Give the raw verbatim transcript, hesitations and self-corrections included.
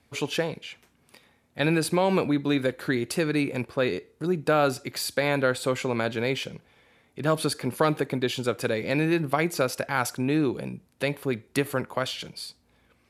social change. And in this moment, we believe that creativity and play really does expand our social imagination. It helps us confront the conditions of today, and it invites us to ask new and thankfully different questions.